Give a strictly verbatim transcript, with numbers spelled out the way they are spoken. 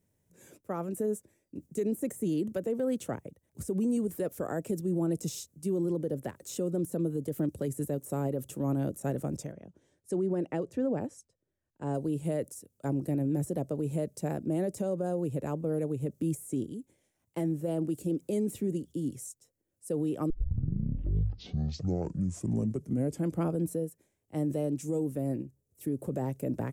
provinces. Didn't succeed, but they really tried. So we knew that for our kids, we wanted to sh- do a little bit of that, show them some of the different places outside of Toronto, outside of Ontario. So we went out through the West. Uh, we hit, I'm going to mess it up, but we hit uh, Manitoba, we hit Alberta, we hit B C, and then we came in through the East. So we, on so it's not Newfoundland, but the Maritime provinces, and then drove in through Quebec and back